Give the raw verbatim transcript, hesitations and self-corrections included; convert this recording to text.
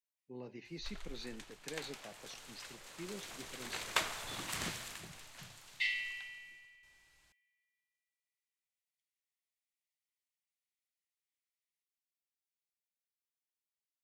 L'edifici presenta tres etapes constructives diferenciades.